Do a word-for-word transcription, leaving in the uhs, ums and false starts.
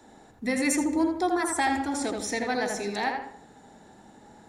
Desde su punto más alto se observa la ciudad